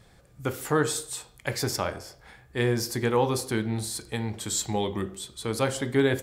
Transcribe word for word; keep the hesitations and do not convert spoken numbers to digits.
The first exercise is to get all the students into small groups. So it's actually good if